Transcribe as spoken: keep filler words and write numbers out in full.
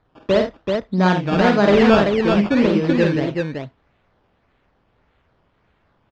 நான் வர வரையில் வரையில் இருந்தேன்